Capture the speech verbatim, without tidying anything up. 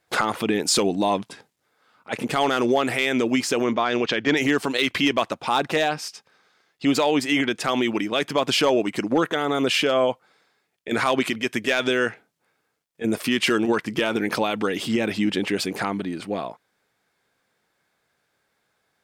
confident, so loved. I can count on one hand the weeks that went by in which I didn't hear from A P about the podcast. He was always eager to tell me what he liked about the show, what we could work on on the show, and how we could get together in the future and work together and collaborate. He had a huge interest in comedy as well.